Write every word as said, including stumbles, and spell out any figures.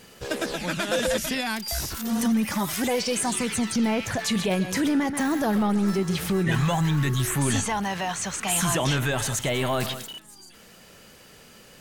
C'est Axe. Ton écran Full H D cent sept centimètres, tu le gagnes tous les matins dans le morning de Diffoul. Le morning de Diffoul. six heures neuf heures sur Skyrock. six heures neuf heures sur Skyrock.